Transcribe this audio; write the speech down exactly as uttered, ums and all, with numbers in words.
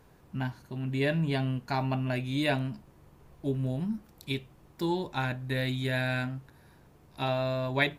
Nah, kemudian yang common lagi yang umum itu ada yang uh, white